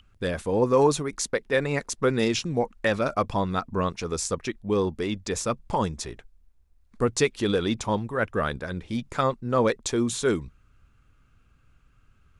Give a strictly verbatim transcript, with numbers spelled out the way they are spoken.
Therefore, those who expect any explanation whatever upon that branch of the subject will be disappointed. Particularly Tom Gradgrind, and he can't know it too soon.